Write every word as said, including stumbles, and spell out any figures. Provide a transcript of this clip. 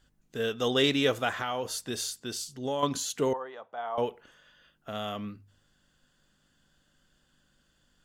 the the lady of the house. This this long story about um,